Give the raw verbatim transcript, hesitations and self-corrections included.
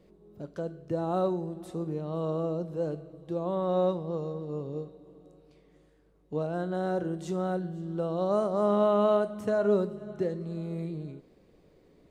فقد دعوت بهذا الدعاء وأنا أرجو أن لا تردني